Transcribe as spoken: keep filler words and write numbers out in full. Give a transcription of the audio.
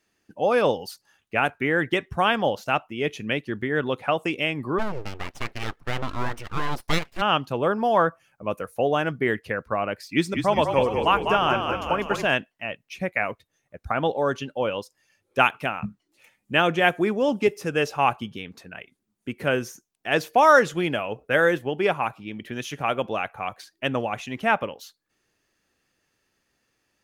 Oils. Got beard? Get Primal. Stop the itch and make your beard look healthy and groomed. Check out primal origin oils dot com to learn more about their full line of beard care products. Using the Use promo the code LOCKEDON for twenty percent at checkout at primal origin oils dot com. Now, Jack, we will get to this hockey game tonight because as far as we know, there is will be a hockey game between the Chicago Blackhawks and the Washington Capitals.